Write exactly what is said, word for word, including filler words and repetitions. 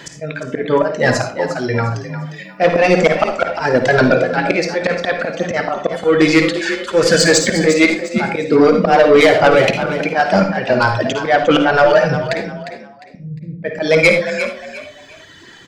Complete होगा तो यहाँ से आपको कर लेना होगा। टाइप करेंगे तो यहाँ पर आ जाता है नंबर, आगे इस पर टाइप टाइप करते हैं यहाँ पर आपको फोर डिजिट फोर से सिक्सटीन डिजिट बाकी दो बारह वही अल्फाबेटिक अल्फाबेटिक आता है, पैटर्न आता है, जो भी आपको लगाना होगा पे कर लेंगे।